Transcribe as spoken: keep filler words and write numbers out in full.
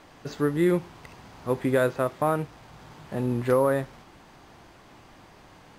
this review. Hope you guys have fun and enjoy.